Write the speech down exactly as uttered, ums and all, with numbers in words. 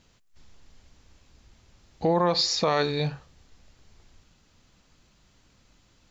о рассаде